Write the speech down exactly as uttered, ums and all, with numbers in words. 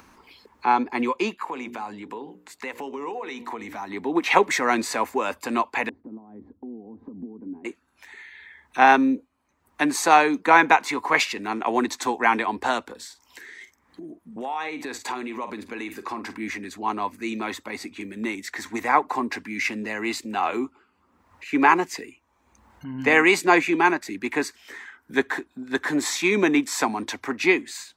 Um, and you're equally valuable, therefore we're all equally valuable, which helps your own self-worth to not pedestalize or subordinate. Um, and so going back to your question, and I wanted to talk around it on purpose. Why does Tony Robbins believe that contribution is one of the most basic human needs? Because without contribution, there is no humanity. Mm. There is no humanity because the, the consumer needs someone to produce.